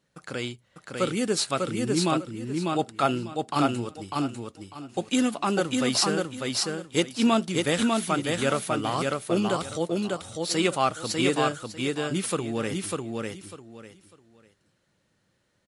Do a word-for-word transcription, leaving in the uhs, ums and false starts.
kry vir redes wat niemand niemand op kan op antwoord nie antwoord nie op een of ander wyse wyse het iemand die weg van die Here verlaat omdat God omdat God sy of haar gebede gebede nie verhoor het nie verhoor het